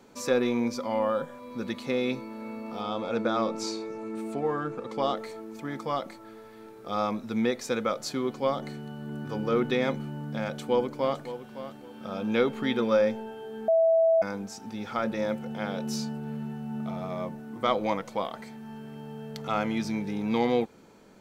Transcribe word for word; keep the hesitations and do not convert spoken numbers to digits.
Settings are the decay um, at about four o'clock, three o'clock, um, the mix at about two o'clock, the low damp at twelve o'clock, uh, no pre-delay, and the high damp at uh, about one o'clock. I'm using the normal